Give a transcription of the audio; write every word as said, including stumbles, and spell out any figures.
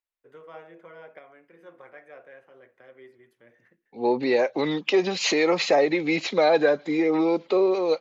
ध्रुव थोड़ा कमेंट्री से भटक जाता है, ऐसा लगता है बीच बीच में। वो भी है, उनके जो शेर और शायरी बीच में आ जाती है वो तो